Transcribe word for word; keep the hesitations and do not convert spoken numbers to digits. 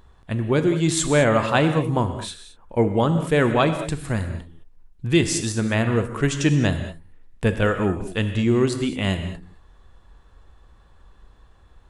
And whether ye swear a hive of monks, or one fair wife to friend, this is the manner of Christian men, that their oath endures the end.